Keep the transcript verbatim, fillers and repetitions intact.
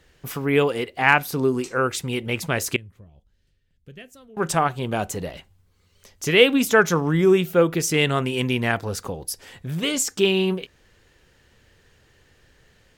For real, it absolutely irks me. It makes my skin crawl. But that's not what we're talking about today. Today, we start to really focus in on the Indianapolis Colts. This game